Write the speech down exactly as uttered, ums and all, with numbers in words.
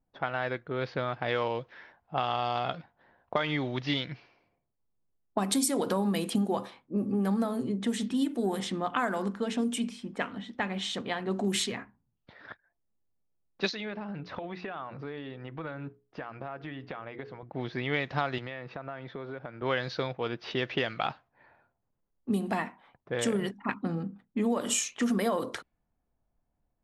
传来的歌声，还有啊、关于无尽。哇，这些我都没听过，你你能不能就是第一部什么二楼的歌声，具体讲的是大概是什么样一个故事呀？就是因为它很抽象，所以你不能讲它具体讲了一个什么故事，因为它里面相当于说是很多人生活的切片吧。明白，就对，是他，嗯，如果是就是没有